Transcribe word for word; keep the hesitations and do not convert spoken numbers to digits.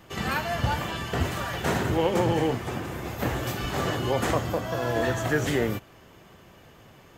Whoa. Whoa, it's dizzying.